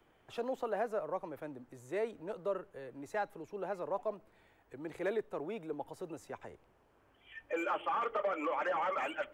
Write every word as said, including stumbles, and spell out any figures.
عشان نوصل لهذا الرقم يا فندم، ازاي نقدر نساعد في الوصول لهذا الرقم من خلال الترويج لمقاصدنا السياحيه؟ الاسعار طبعا له عليها عامل